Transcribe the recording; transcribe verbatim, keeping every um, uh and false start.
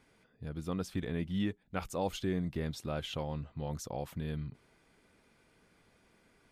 ja, besonders viel Energie. Nachts aufstehen, Games live schauen, morgens aufnehmen.